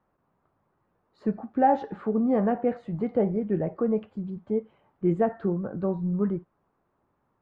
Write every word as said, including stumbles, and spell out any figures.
Ce couplage fournit un aperçu détaillé de la connectivité des atomes dans une molécule.